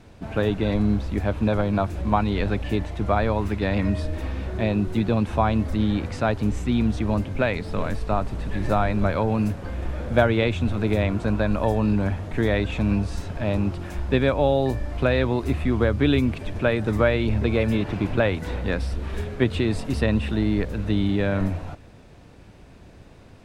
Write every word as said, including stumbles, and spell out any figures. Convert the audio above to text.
Play games, you have never enough money as a kid to buy all the games, and you don't find the exciting themes you want to play. So I started to design my own variations of the games and then own uh, creations, and they were all playable if you were willing to play the way the game needed to be played. Yes, which is essentially the um,